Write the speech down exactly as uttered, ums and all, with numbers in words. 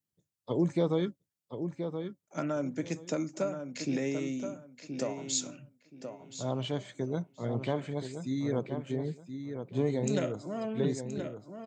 اقول كده طيب اقول كده طيب انا البيك التالتة كلاي تومسون. انا شايف كده، وان كان في ناس كتير هتقول جيمي. جيمي جميل لا بس ما- بلاي لا ستيل.